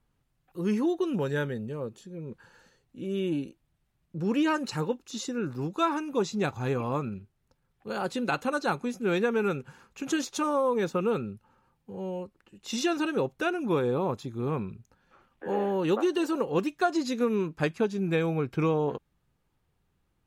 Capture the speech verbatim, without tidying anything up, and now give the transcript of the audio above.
의혹은 뭐냐면요. 지금 이 무리한 작업 지시를 누가 한 것이냐 과연 지금 나타나지 않고 있습니다. 왜냐하면은 춘천시청에서는 어, 지시한 사람이 없다는 거예요. 지금 어, 여기에 대해서는 어디까지 지금 밝혀진 내용을 들어